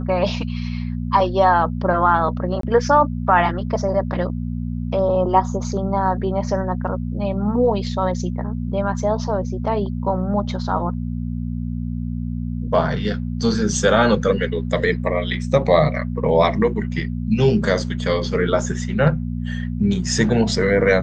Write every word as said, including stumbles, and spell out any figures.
que haya probado, porque incluso para mí, que soy de Perú, eh, la cecina viene a ser una carne muy suavecita, ¿no? Demasiado suavecita y con mucho sabor. Vaya, entonces será anotármelo también para la lista para probarlo porque nunca he escuchado sobre la cecina ni sé cómo se ve realmente.